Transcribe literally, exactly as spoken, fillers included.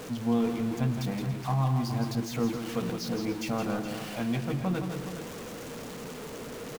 were invented, armies had to throw bullets at each other, and if a bullet